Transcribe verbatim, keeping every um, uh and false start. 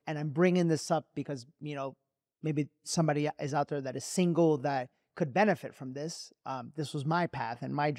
And I'm bringing this up because, you know, maybe somebody is out there that is single that could benefit from this. Um, this was my path and my